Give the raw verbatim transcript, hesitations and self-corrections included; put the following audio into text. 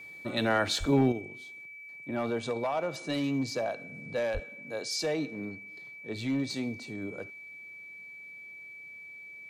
in our schools. You know, there's a lot of things that that that Satan is using to